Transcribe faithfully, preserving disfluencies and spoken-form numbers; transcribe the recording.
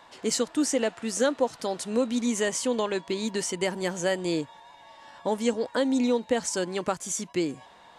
Et surtout, c'est la plus importante mobilisation dans le pays de ces dernières années. Environ un million de personnes y ont participé.